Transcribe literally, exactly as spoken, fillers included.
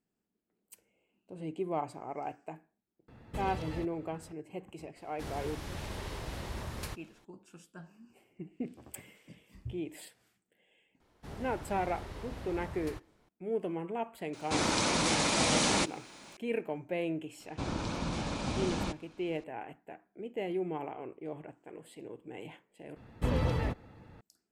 Tosi kiva, Saara, että pääsen sinun kanssa nyt hetkiseksi aikaa juttuun. Kiitos kutsusta. Kiitos. Sinä olet, Saara, tuttu näkyy muutaman lapsen kanssa kirkon penkissä. Kiinnostakin tietää, että miten Jumala on johdattanut sinut meidän seuraan.